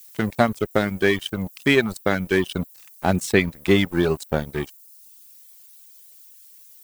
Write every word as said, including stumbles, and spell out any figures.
American Cancer Foundation, Clean's Foundation, and Saint Gabriel's Foundation.